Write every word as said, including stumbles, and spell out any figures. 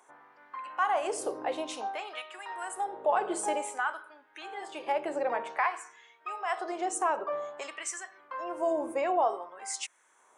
E para isso, a gente entende que o inglês não pode ser ensinado com pilhas de regras gramaticais e um método engessado. Ele precisa envolver o aluno,